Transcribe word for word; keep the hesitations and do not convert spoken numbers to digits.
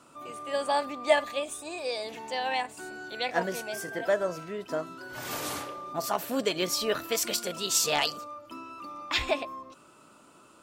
C'était dans un but bien précis et je te remercie. J'ai bien compris. Ah mais c'était pas dans ce but, hein. On s'en fout des lieux sûrs, fais ce que je te dis, chérie.